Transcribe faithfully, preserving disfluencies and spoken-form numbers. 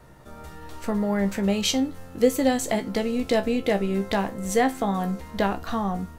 For more information, visit us at w w w dot zephon dot com.